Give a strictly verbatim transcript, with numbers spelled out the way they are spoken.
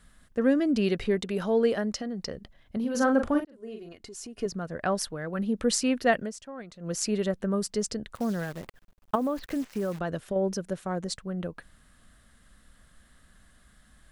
The room indeed appeared to be wholly untenanted, and he was on the point of leaving it to seek his mother elsewhere when he perceived that Miss Torrington was seated at the most distant corner of it, almost concealed by the folds of the farthest window.